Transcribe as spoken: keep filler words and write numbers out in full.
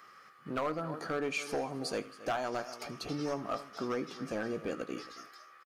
Northern Kurdish forms a dialect continuum of great variability.